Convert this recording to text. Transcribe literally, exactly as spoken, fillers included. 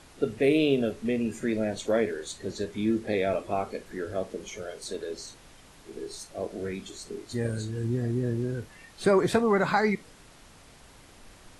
the bane of many freelance writers, because if you pay out of pocket for your health insurance, it is it is outrageously expensive. Yeah, yeah, yeah, yeah, yeah. So if someone were to hire you